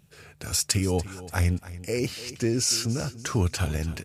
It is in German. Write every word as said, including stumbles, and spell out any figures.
dass Theo ein echtes Naturtalent